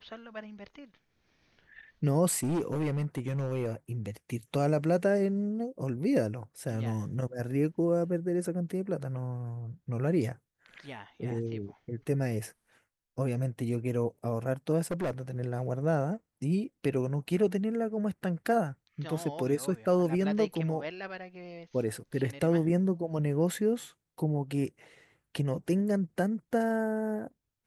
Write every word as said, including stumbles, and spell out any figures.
usarlo para invertir. No, sí, obviamente yo no voy a invertir toda la plata en, olvídalo, o sea, Ya, no, no me arriesgo a perder esa cantidad de plata, no, no lo haría. ya, ya, sí, Eh, po. el tema es, obviamente yo quiero ahorrar toda esa plata, tenerla guardada, y, pero no quiero tenerla como estancada. Entonces, No, por obvio, eso he obvio. estado La plata hay viendo que como, moverla para que por s- eso, pero he genere estado más. viendo como negocios como que, que no tengan tanta,